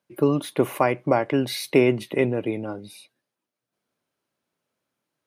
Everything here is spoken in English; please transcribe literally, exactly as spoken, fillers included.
Vehicles to fight battles staged in arenas.